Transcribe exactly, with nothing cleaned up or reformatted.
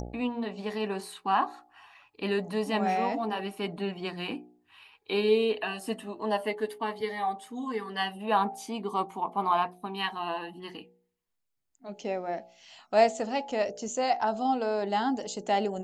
une virée le soir et le deuxième jour, Ouais. on avait fait deux virées et heu, c'est tout. On a fait que trois virées en tout et on a vu un tigre pour pendant la première re virée. Ok, ouais. Ouais, c'est vrai que, tu sais, avant le l'Inde, j'étais allée au